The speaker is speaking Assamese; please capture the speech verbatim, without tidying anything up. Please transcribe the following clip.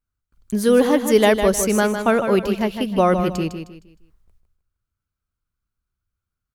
যোৰহাট জিলাৰ পশ্চিমাংশৰ ঐতিহাসিক বৰভেটিত